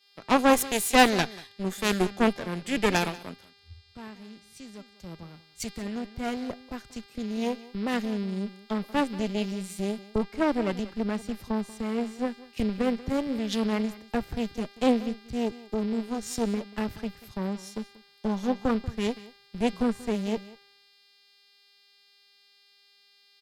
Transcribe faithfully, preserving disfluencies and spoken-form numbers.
Envoyé spécial nous fait le compte rendu de la rencontre. Paris, six octobre. C'est un hôtel particulier Marigny, en face de l'Élysée, au cœur de la diplomatie française, qu'une vingtaine de journalistes africains invités au nouveau sommet Afrique-France ont rencontré des conseillers